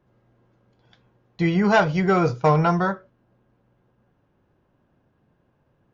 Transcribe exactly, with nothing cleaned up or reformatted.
Do you have Hugo's phone number?